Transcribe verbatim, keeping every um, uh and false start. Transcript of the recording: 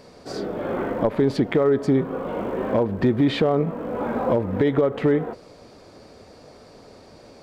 of insecurity, of division, of bigotry.